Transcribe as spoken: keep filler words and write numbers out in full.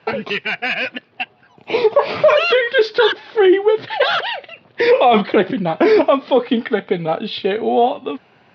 Yeah. You just took free with it. I'm clipping that. I'm fucking clipping that shit. What the